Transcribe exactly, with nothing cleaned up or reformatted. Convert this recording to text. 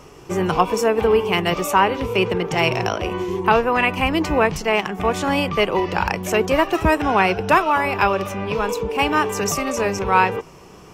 in the office over the weekend, I decided to feed them a day early. However, when I came into work today, unfortunately, they'd all died. So I did have to throw them away, but don't worry, I ordered some new ones from Kmart, so as soon as those arrive,